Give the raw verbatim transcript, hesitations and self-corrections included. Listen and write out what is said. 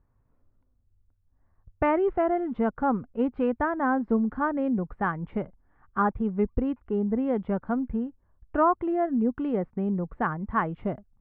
Peripheral જખમ એ ચેતાના ઝુમખાને નુકસાન છે. આથી વિપરીત કેન્દ્રીય જખમથી ટ્રોક્લિયર ન્યુક્લિયસને નુકસાન થાય છે.